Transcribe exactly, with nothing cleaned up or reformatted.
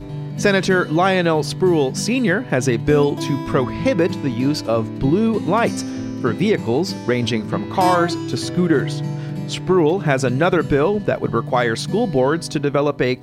Senator Lionel Spruill Senior has a bill to prohibit the use of blue lights for vehicles ranging from cars to scooters. Spruill has another bill that would require school boards to develop a